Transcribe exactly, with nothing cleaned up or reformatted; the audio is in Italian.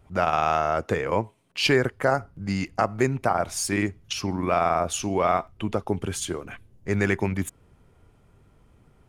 da Teo, cerca di avventarsi sulla sua tuta a compressione e nelle condizioni